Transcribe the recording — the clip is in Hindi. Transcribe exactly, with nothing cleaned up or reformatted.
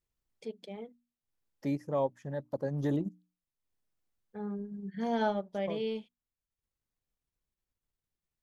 ठीक है। तीसरा ऑप्शन है पतंजलि। अम, हाँ, बड़े।